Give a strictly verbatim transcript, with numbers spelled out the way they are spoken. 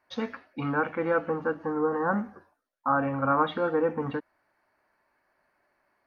Josek indarkeria pentsatzen duenean, haren grabazioak ere pentsatzen ditu.